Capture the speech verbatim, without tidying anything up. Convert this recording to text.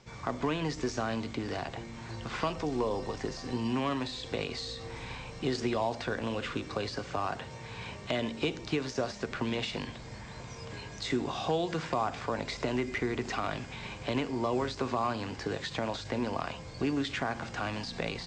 Our brain is designed to do that. The frontal lobe, with its enormous space, is the altar in which we place a thought. And it gives us the permission to hold the thought for an extended period of time, and it lowers the volume to the external stimuli. We lose track of time and space.